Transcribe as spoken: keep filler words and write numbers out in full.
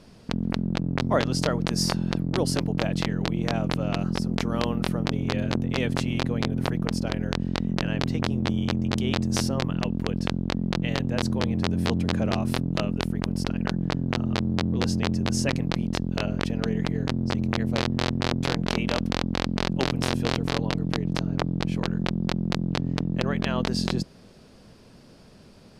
Alright, let's start with this real simple patch here. We have uh, some drone from the, uh, the A F G going into the Frequensteiner, and I'm taking the, the gate sum output, and that's going into the filter cutoff of the Frequensteiner. Um, we're listening to the second beat uh, generator here, so you can hear if I turn gate up, opens the filter for a longer period of time, shorter. And right now this is just